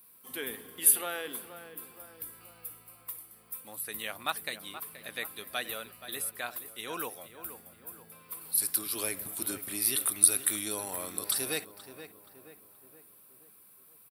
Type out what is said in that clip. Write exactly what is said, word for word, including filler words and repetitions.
对，Israël. Monseigneur Marcaillé, évêque de Bayonne, l'Escarpe et Oloron. C'est toujours avec beaucoup de plaisir que nous accueillons notre évêque.